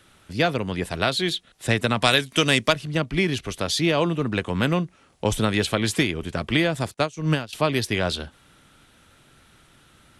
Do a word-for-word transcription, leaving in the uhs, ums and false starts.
διάδρομο διαθαλάσσης, θα ήταν απαραίτητο να υπάρχει μια πλήρης προστασία όλων των εμπλεκομένων, ώστε να διασφαλιστεί ότι τα πλοία θα φτάσουν με ασφάλεια στη Γάζα.